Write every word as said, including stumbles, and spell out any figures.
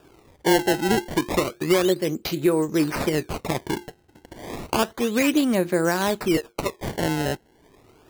or the literature relevant to your research topic. After reading a variety of books on the